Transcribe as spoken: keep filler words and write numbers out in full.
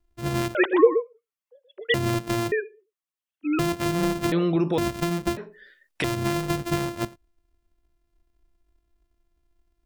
Hay un grupo que